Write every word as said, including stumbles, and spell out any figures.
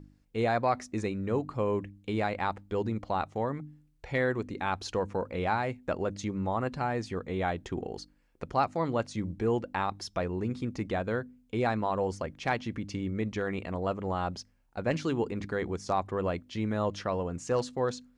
AIBox is a no-code A I app building platform paired with the App Store for A I that lets you monetize your A I tools. The platform lets you build apps by linking together A I models like ChatGPT, Midjourney, and Eleven Labs. Eventually will integrate with software like Gmail, Trello, and Salesforce,